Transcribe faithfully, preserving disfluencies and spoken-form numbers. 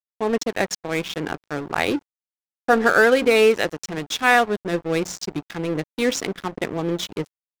formative exploration of her life. From her early days as a timid child with no voice to becoming the fierce and confident woman she is